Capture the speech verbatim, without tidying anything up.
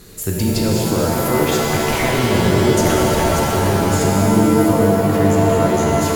The details for our first Academy Awards contest are going to be some really fun and crazy prizes